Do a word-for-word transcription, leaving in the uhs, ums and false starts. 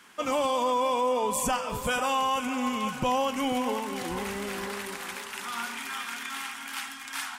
زعفران بانو